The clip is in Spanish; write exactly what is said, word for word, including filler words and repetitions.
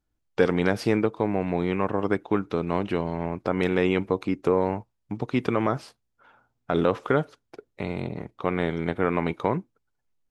termina siendo como muy un horror de culto, ¿no? Yo también leí un poquito, un poquito nomás a Lovecraft eh, con el Necronomicon